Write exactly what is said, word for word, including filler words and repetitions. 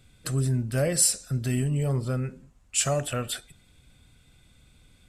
Within days the union then chartered